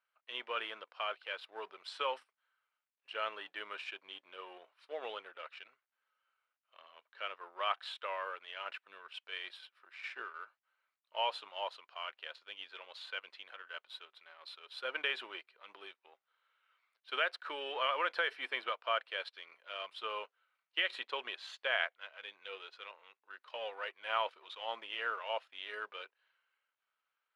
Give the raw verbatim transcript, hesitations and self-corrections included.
anybody in the podcast world themselves, John Lee Dumas should need no formal introduction. Uh, kind of a rock star in the entrepreneur space for sure. Awesome, awesome podcast. I think he's at almost seventeen hundred episodes now, so seven days a week. Unbelievable. So that's cool. Uh, I want to tell you a few things about podcasting. Um, so he actually told me a stat. I, I didn't know this. I don't recall right now if it was on the air or off the air, but